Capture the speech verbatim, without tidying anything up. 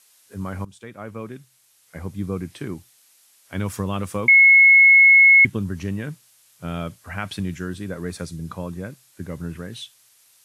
in my home state, I voted. I hope you voted too. I know for a lot of folks, people in Virginia, uh, perhaps in New Jersey, that race hasn't been called yet, the governor's race.